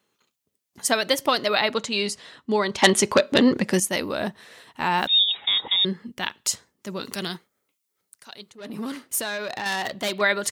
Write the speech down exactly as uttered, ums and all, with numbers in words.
So at this point, they were able to use more intense equipment because they were uh, that they weren't going to cut into anyone. So uh, they were able to